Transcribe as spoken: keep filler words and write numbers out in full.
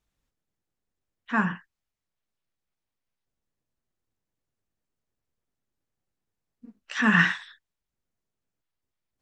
ค่ะค่ะ